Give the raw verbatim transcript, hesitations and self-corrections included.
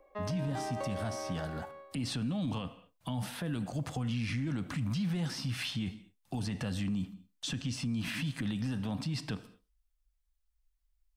diversité raciale. Et ce nombre en fait le groupe religieux le plus diversifié aux États-Unis, ce qui signifie que l'Église adventiste